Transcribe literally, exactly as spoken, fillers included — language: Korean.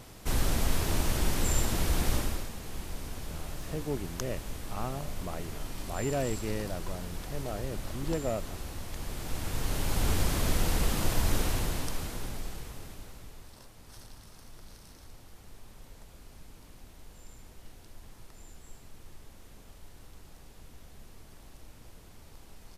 세 곡인데 아 마이라 마이라에게 라고 하는 테마에 부제가